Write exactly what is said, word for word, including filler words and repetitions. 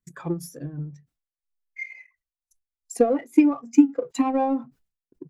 Constant. So let's see what the Teacup Tarot